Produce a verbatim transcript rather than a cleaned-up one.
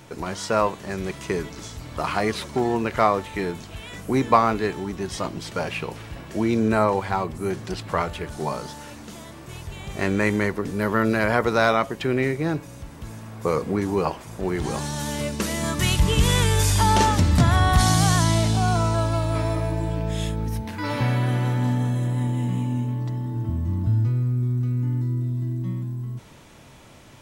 Myself and the kids, the high school and the college kids, we bonded and we did something special. We know how good this project was. And they may never, never have that opportunity again, but we will, we will.